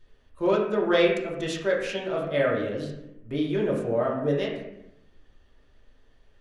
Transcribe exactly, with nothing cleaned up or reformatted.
Could the rate of description of areas be uniform with it?